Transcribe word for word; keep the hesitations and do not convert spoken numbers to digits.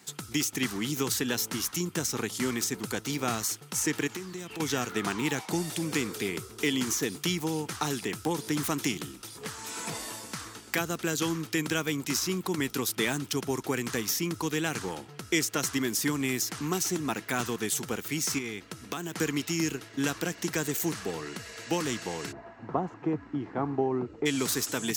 Distribuidos en las distintas regiones educativas, se pretende apoyar de manera contundente el incentivo al deporte infantil. Cada playón tendrá veinticinco metros de ancho por cuarenta y cinco de largo. Estas dimensiones, más el marcado de superficie, van a permitir la práctica de fútbol, voleibol, básquet y handball en los establecimientos